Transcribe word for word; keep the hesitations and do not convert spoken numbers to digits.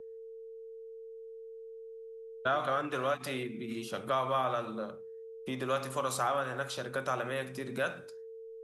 لا وكمان دلوقتي بيشجعوا بقى على ال... في دلوقتي فرص عمل هناك، شركات عالمية كتير جت